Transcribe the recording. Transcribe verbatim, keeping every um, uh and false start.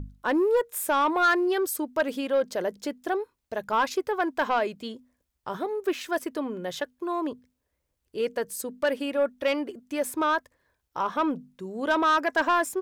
अन्यत् सामान्यं सूपर्हीरोचलच्चित्रं प्रकाशितवन्तः इति अहं विश्वसितुं न शक्नोमि। एतत् सूपर्हीरोट्रेण्ड् इत्यस्मात् अहं दूरम् आगतः अस्मि।